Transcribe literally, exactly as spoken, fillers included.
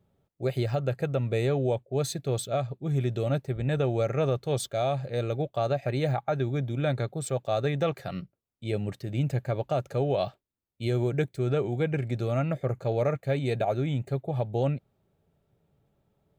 wixii hadda ka dambeeya waa kuwo si toos ah u heli doona tabinada weerarada tooska ah ee lagu qaado xeryaha cadowga duulaanka ku soo qaaday dalkan iyo murtadiinta kabaqaadka u ah iyagoo dhegtooda uga dhergi doona nuxurka wararka iyo dhacdooyinka ku habboon